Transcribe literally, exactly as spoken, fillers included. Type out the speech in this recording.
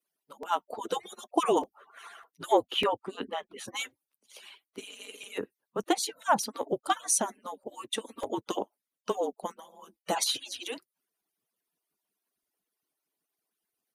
のは、子供の頃の記憶なんですね。で、私はそのお母さんの包丁の音と、このだし汁